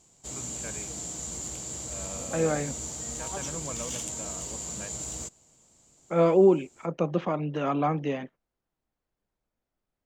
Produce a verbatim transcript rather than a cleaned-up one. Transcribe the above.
فلوس مشاريع. ايوه ايوه. مش عارف تعملهم ولا اقول لك الوصفه بتاعتهم؟ اقول حتى تضيف عند على اللي عندي يعني.